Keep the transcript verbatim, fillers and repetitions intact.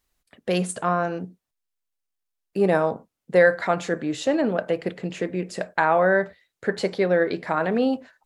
based on, you know, their contribution and what they could contribute to our particular economy,